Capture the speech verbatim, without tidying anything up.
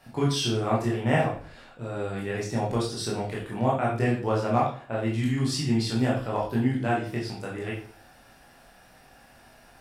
coach intérimaire. Euh, il est resté en poste seulement quelques mois. Abdel Bouazama avait dû lui aussi démissionner après avoir tenu, là les faits sont avérés,